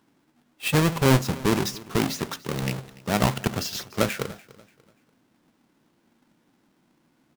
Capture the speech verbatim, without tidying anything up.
Shiva quotes a Buddhist priest explaining that octopus's pleasure.